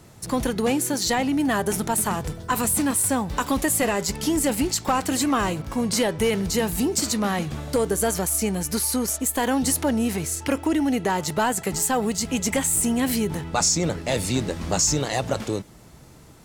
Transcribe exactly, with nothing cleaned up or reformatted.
contra doenças já eliminadas no passado. A vacinação acontecerá de quinze a vinte e quatro de maio, com o dia D no dia vinte de maio. Todas as vacinas do SUS estarão disponíveis. Procure uma unidade básica de saúde e diga sim à vida. Vacina é vida. Vacina é pra todos.